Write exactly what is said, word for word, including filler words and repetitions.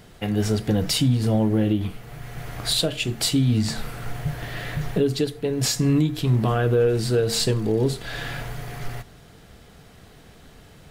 And this has been a tease already. Such a tease. It has just been sneaking by those uh, symbols.